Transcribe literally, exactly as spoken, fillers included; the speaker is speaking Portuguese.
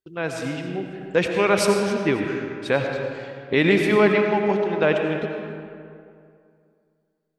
do nazismo, da exploração dos judeus, certo? Ele viu ali uma oportunidade muito